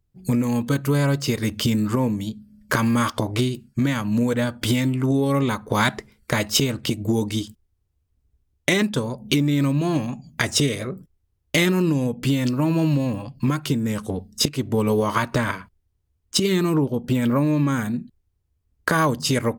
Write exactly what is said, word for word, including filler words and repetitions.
onongo pe twero cito i kin Romi ka makogi me amuda pien lworo lakwat kacel ki gwogi. Ento i nino mo acel, en onongo pien romo mo ma kineko ci kibolo woko ata. Ci en oruko pien romo man ka ocito